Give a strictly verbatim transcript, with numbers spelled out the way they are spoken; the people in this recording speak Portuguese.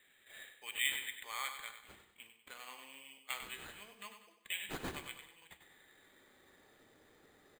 ou dígito de placa, então às vezes não, não compensa, talvez muito